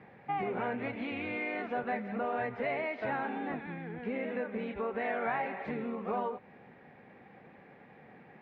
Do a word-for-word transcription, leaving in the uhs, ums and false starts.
two hundred years of exploitation. Give the people their right to vote.